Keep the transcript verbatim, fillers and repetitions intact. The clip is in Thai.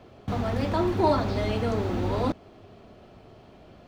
โอ้ยไม่ต้องห่วงเลยหนู